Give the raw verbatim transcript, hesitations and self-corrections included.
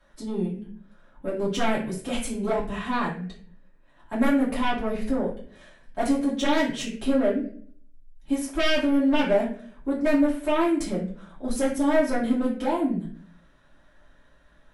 afternoon, when the giant was getting the upper hand, and then the cowboy thought that if the giant should kill him, his father and mother would never find him or set eyes on him again.